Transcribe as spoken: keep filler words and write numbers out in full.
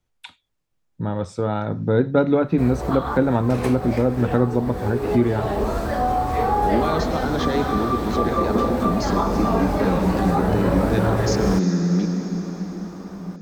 ما بس بقيت بقى دلوقتي الناس كلها بتتكلم عنها، بتقول لك البلد محتاجه تظبط في حاجات كتير يعني. والله يا اسطى انا شايف من وجهه نظري في اماكن في مصر كتير جدا جدا جدا جدا احسن من